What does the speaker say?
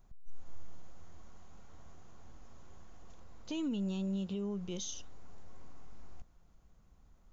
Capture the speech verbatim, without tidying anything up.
ты меня не любишь